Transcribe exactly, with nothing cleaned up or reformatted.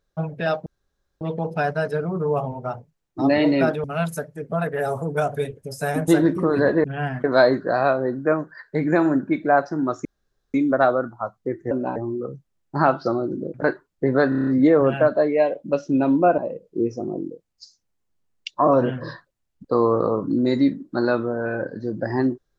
पे आप लोगों को फायदा जरूर हुआ होगा। आप नहीं लोग का नहीं। जो मनन शक्ति बढ़ गया होगा, फिर तो सहन शक्ति बिल्कुल, भी अरे है। भाई साहब एकदम, एकदम उनकी क्लास में मशीन बराबर भागते थे ना हम लोग। आप समझ लो बस, बस ये होता है, था यार, बस नंबर है, ये समझ लो। और है। तो मेरी मतलब अ, जो बहन